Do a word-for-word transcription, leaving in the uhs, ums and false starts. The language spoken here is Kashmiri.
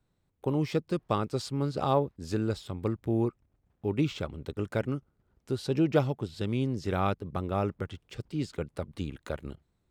کنۄہ شیتھ تہٕ پانژس منٛز آو ضِلعہٕ سُمبل پوٗر اوڈیشہ منتقل کرنہٕ تہٕ سَجوجاہُک زٔمیٖن زِرات بنگال پٮ۪ٹھ چھتیس گڑھ تبدیل کرنہٕ۔